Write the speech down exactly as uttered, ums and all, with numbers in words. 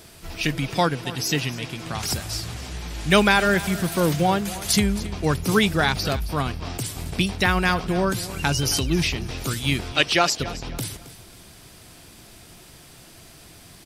should be part of the decision-making process. No matter if you prefer one, two, or three graphs up front, Beatdown Outdoors has a solution for you. Adjustable.